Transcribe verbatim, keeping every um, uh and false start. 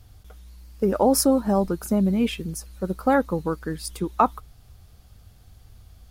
They also held examinations for the clerical workers to upgrade